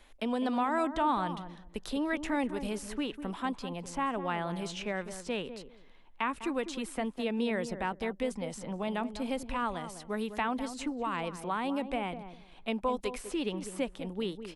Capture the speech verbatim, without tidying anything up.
And when the morrow dawned, the king returned with his suite from hunting and sat a while in his chair of estate. After which he sent the emirs about their business and went up to his palace, where he found his two wives lying abed, and both exceeding sick and weak.